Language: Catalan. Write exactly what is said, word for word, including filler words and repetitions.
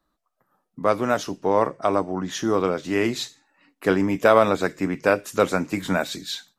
Va donar suport a l'abolició de les lleis que limitaven les activitats dels antics nazis.